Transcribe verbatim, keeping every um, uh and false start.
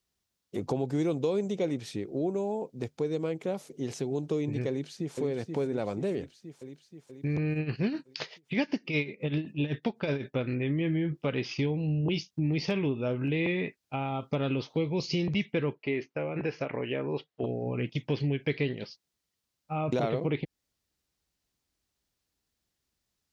Eh, como que hubieron dos Indie uno después de Minecraft y el segundo Indie fue después de la pandemia. Ujú. Fíjate que el- la época de pandemia a mí me pareció muy, muy saludable ah, para los juegos indie, pero que estaban desarrollados por equipos muy pequeños. Ah, porque, por Claro.